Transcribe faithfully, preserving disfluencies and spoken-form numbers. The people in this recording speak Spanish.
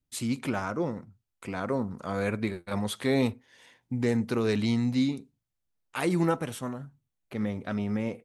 Sí, claro, claro. A ver, digamos que dentro del indie hay una persona que me, a mí me